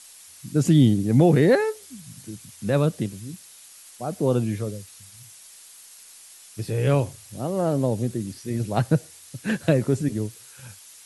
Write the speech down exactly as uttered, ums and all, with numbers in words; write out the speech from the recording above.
Assim, morrer leva tempo, viu? Quatro horas de jogatina. Esse aí, ó, lá na noventa e seis lá. Aí conseguiu.